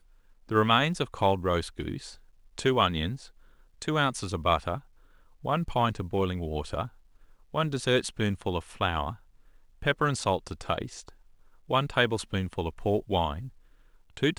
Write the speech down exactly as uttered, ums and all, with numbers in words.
the remains of cold roast goose, two onions, two ounces of butter, one pint of boiling water, one dessertspoonful of flour, pepper and salt to taste, one tablespoonful of port wine, two